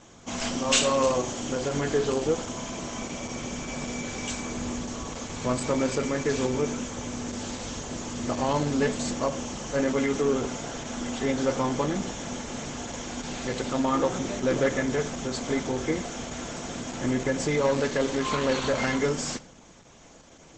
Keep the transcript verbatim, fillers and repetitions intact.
Now the measurement is over. Once the measurement is over, the arm lifts up, enable you to change the component. Get a command of playback ended, just click OK, and you can see all the calculation like the angles,